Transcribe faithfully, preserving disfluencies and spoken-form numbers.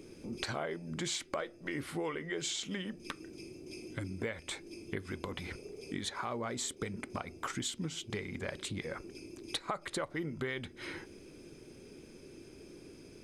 time despite me falling asleep. And that, everybody, is how I spent my Christmas Day that year, tucked up in bed,